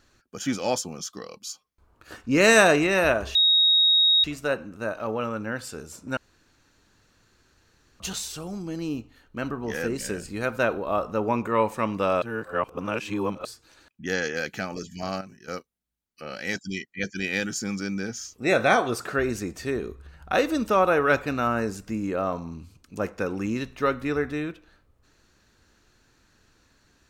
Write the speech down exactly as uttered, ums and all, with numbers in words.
but she's also in Scrubs. Yeah, yeah. She's that that uh, one of the nurses. No. Just so many memorable yeah, faces. Man. You have that uh, the one girl from the girl from the she was. Yeah, yeah, Countess Vaughn. Yep. Uh, Anthony Anthony Anderson's in this. Yeah, that was crazy too. I even thought I recognized the um like the lead drug dealer dude.